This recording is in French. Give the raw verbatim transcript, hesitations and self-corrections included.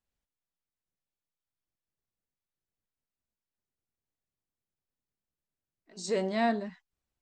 Génial.